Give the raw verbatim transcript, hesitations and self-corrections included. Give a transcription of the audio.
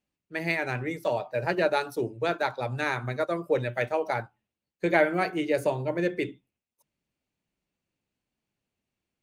ไม่ให้อนันต์วิ่งสอดแต่ถ้าจะดันสูงเพื่อดักล้ำหน้ามันก็ต้องควรจะไปเท่ากันคือกลายเป็นว่าอีเจซองก็ไม่ได้ปิด